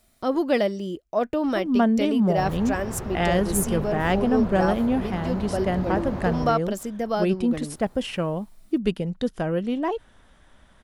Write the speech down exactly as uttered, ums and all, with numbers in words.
ಅವುಗಳಲ್ಲಿ automatic telegraph transmitter receiver phonograph ವಿದ್ಯುತ್ ಬಲ್ಬ್ಗಳು ತುಂಬಾ ಪ್ರಸಿದ್ಧವಾದವುಗಳು. You begin to thoroughly like